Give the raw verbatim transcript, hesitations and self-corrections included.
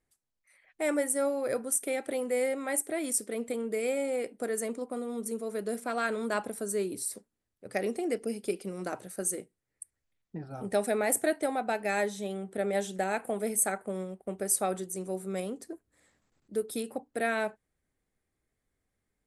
É, mas eu, eu busquei aprender mais para isso, para entender, por exemplo, quando um desenvolvedor fala, ah, não dá para fazer isso. Eu quero entender por que que não dá para fazer. Exato. Então foi mais para ter uma bagagem para me ajudar a conversar com, com o pessoal de desenvolvimento do que para